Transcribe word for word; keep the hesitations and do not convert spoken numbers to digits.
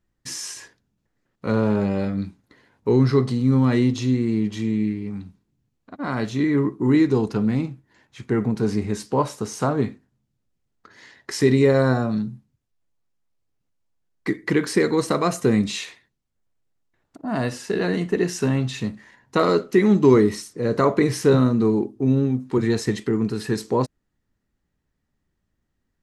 ah, ou um joguinho aí de, de, ah, de riddle também, de perguntas e respostas, sabe? Que seria, que- creio que você ia gostar bastante. Ah, isso seria interessante. Tá, tem um dois. É, tava pensando, um poderia ser de perguntas e respostas.